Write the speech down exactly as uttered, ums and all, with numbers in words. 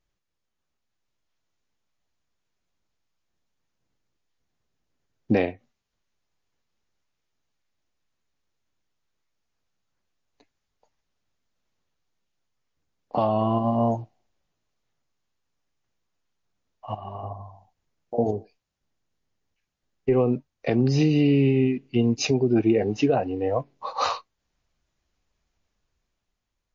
네. 아, 아, 오, 이런 엠지인 친구들이 엠지가 아니네요.